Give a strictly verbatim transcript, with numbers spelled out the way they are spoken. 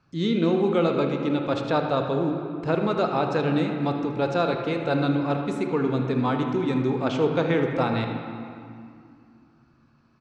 ಈ ನೋವುಗಳ ಬಗೆಗಿನ ಪಶ್ಚಾತ್ತಾಪವು ಧರ್ಮದ ಆಚರಣೆ ಮತ್ತು ಪ್ರಚಾರಕ್ಕೆ ತನ್ನನ್ನು ಅರ್ಪಿಸಿಕೊಳ್ಳುವಂತೆ ಮಾಡಿತು ಎಂದು ಅಶೋಕ ಹೇಳುತ್ತಾನೆ.